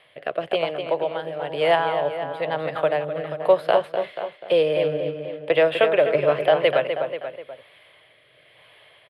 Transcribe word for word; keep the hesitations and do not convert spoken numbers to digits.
capaz tienen un poco más de variedad o funcionan mejor algunas cosas, eh, pero yo creo que es bastante parecido.